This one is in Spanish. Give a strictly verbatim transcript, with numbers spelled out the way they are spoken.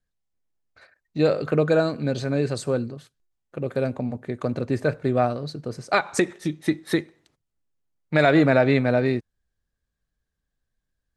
Yo creo que eran mercenarios a sueldos. Creo que eran como que contratistas privados. Entonces, ah, sí, sí, sí, sí. Me la vi, me la vi, me la vi.